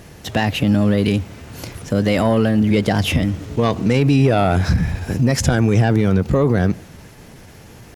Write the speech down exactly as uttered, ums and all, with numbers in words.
inspection already. So they all learned readjustment. Well, maybe uh, next time we have you on the program,